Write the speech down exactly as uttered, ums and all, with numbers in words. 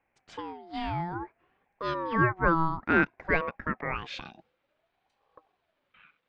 to you in your role at Climate Corporation.